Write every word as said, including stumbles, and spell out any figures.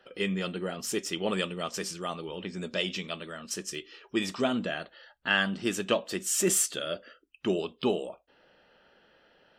in the underground city, one of the underground cities around the world. He's in the Beijing underground city with his granddad and his adopted sister, Duo Duo.